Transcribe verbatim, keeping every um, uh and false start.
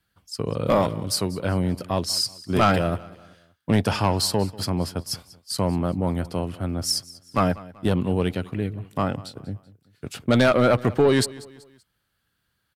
så, ja. så är hon ju inte alls lika... Nej. Hon är inte household på samma sätt som många av hennes Nej. jämnåriga kollegor. Nej, absolut. Men jag, apropå just